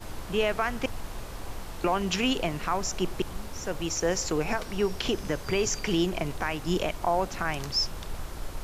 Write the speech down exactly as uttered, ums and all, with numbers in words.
The advantage laundry and housekeeping services to help you keep the place clean and tidy at all times.